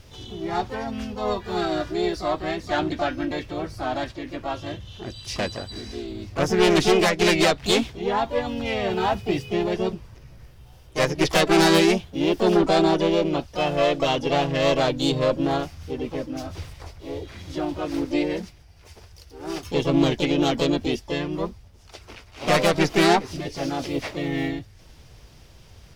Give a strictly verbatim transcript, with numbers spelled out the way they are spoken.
यहाँ पे हम तो अपनी शॉप है श्याम डिपार्टमेंटल स्टोर सारा स्टेट के पास है। अच्छा अच्छा। बस ये मशीन क्या की लगी आपकी? यहाँ पे हम ये अनाज पीसते हैं भाई साहब। कैसे किस टाइप का अनाज है ये? ये तो मोटा अनाज है, मक्का है, बाजरा है, रागी है, अपना ये देखिए अपना ये जौ का बूंदी है, ये सब मल्टीग्रेन आटे में पीसते हैं हम लोग। क्या क्या पीसते हैं आप? चना पीसते हैं,